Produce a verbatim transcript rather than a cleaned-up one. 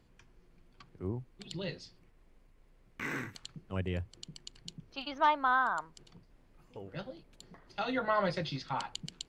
Who? Who's Liz? No idea. She's my mom. Oh, really? Tell your mom I said she's hot.